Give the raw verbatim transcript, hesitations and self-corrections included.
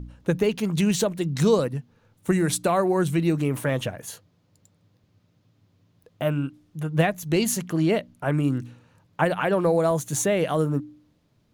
that they can do something good for your Star Wars video game franchise. And th- that's basically it. I mean, I, I don't know what else to say other than